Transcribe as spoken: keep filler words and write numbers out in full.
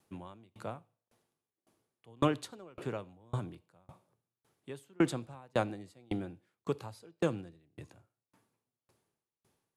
뭐합니까? 돈을 천억을 필요하면 뭐합니까? 예수를 전파하지 않는 인생이면 그거 다 쓸데없는 일입니다.